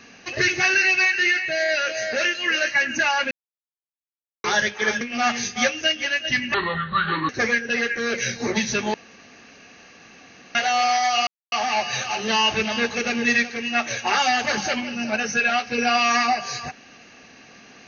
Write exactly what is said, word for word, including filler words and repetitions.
കുപ്പിക്കള്ളിന് വേണ്ടിയിട്ട് ഒരു മുള്ള കഞ്ചാവ് ആരെങ്കിലും എന്തെങ്കിലും ചിന്ത വേണ്ടിയിട്ട് കുടിച്ചു അല്ലാഹു നമുക്ക് തന്നിരിക്കുന്ന ആദർശം മനസ്സിലാക്കുക.